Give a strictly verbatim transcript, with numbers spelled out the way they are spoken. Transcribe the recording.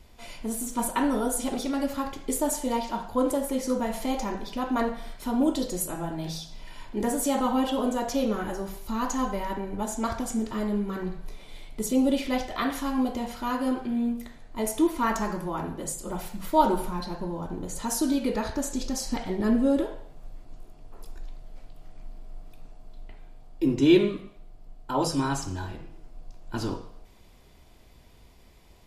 Das ist was anderes. Ich habe mich immer gefragt, ist das vielleicht auch grundsätzlich so bei Vätern? Ich glaube, man vermutet es aber nicht. Und das ist ja aber heute unser Thema, also Vater werden. Was macht das mit einem Mann? Deswegen würde ich vielleicht anfangen mit der Frage, als du Vater geworden bist oder bevor du Vater geworden bist, hast du dir gedacht, dass dich das verändern würde? In dem Ausmaß nein. Also